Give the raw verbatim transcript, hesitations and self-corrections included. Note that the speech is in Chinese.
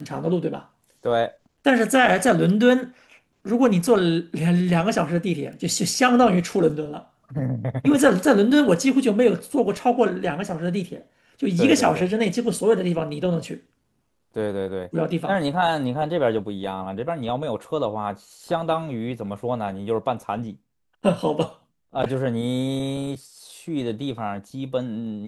很长的路，对吧？对，但是在在伦敦，如果你坐两两个小时的地铁，就相相当于出伦敦了。因为在在伦敦，我几乎就没有坐过超过两个小时的地铁，就一个对对对小时之内，几乎所有的地方你都能去，对对对。主要地方。但是你看，你看这边就不一样了，这边你要没有车的话，相当于怎么说呢？你就是半残疾好吧，啊，就是你去的地方基本